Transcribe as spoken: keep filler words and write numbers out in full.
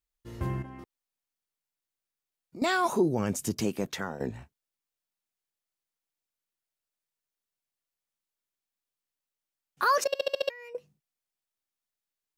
Now who wants to take a turn? I'll take a turn.